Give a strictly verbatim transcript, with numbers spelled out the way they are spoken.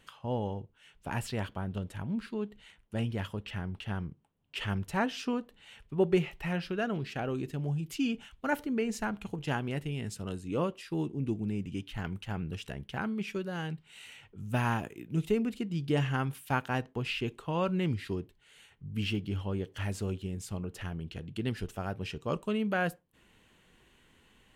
خب و عصر یخبندان تموم شد و این یخها کم کم کمتر شد و با بهتر شدن اون شرایط محیطی ما رفتیم به این سمت که خب جمعیت این انسان‌ها زیاد شد، اون دو گونه دیگه کم کم داشتن کم می‌شدن و نکته این بود که دیگه هم فقط با شکار نمی‌شد ویژگی‌های غذایی انسان رو تامین کرد. دیگه نمی‌شد فقط با شکار کنیم بس